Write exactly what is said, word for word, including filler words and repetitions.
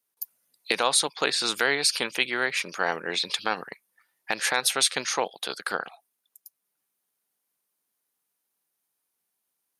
It also places various configuration parameters into memory, and transfers control to the kernel.